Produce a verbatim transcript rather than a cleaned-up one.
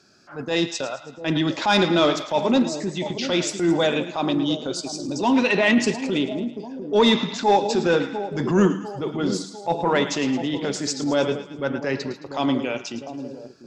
the data, and you would kind of know its provenance because you could trace through where it had come in the ecosystem. As long as it entered clean, or you could talk to the, the group that was operating the ecosystem where the, where the data was becoming dirty.